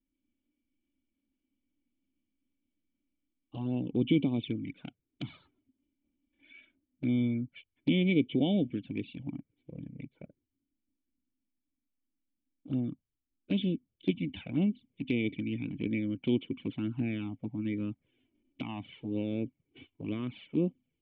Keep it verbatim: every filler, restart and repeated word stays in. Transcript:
哦，我就《大话西游》没看。嗯，因为那个妆我不是特别喜欢，所以没看。嗯，但是最近台湾这个挺厉害的，就那个周楚除三害啊，包括那个大佛普拉斯，